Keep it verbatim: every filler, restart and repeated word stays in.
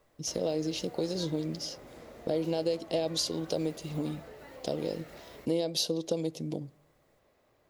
sei lá, existem coisas ruins, mas nada é, é absolutamente ruim, tá ligado? Nem absolutamente bom.